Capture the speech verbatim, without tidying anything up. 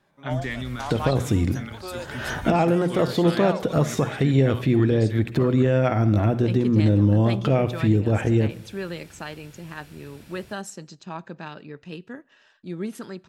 تفاصيل. أعلنت السلطات الصحية في ولاية فيكتوريا عن عدد من المواقع في ضاحية